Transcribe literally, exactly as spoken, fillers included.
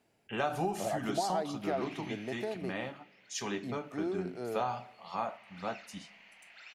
Lavaux fut le centre de l'autorité khmère sur les peuples de Dvaravati.